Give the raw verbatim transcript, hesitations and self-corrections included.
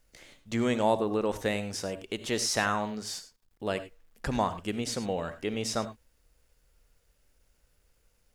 doing all the little things. Like, it just sounds like, come on, give me some more. Give me some.